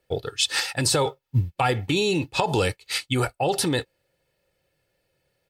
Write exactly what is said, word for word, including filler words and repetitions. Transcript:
holders. And so by being public, you ultimately